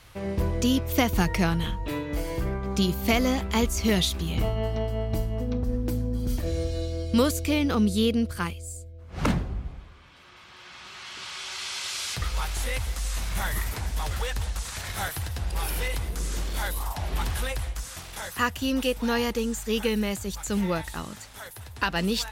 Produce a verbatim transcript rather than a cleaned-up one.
Die Pfefferkörner. Die Fälle als Hörspiel. Muskeln um jeden Preis. Hakim geht neuerdings regelmäßig zum Workout. Aber nicht